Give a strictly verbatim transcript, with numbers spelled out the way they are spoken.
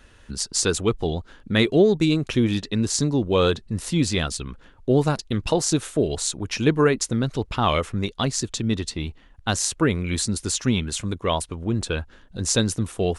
says Whipple, may all be included in the single word enthusiasm, or that impulsive force which liberates the mental power from the ice of timidity, as spring loosens the streams from the grasp of winter and sends them forth